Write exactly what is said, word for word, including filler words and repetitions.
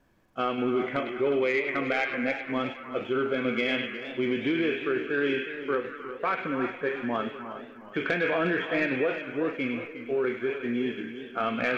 Um, we would come, go away, come back the next month, observe them again. We would do this for a series, for approximately six months to kind of understand what's working for existing users. Um, as